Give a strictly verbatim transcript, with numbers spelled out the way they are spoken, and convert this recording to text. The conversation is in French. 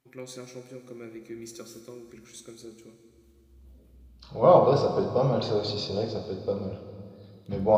Donc lancer un champion comme avec Mister Satan ou quelque chose comme ça, tu vois. Ouais, en vrai, ça peut être pas mal ça aussi, c'est vrai que ça peut être pas mal. Mais bon,